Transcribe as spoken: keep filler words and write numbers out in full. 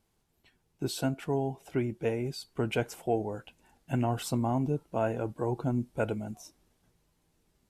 The central three bays project forward, and are surmounted by a broken pediment.